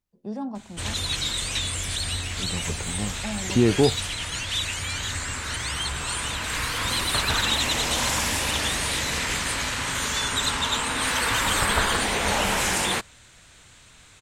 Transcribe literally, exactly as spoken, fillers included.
유령 같은 거? 유령 같은 거? 네, 비에고?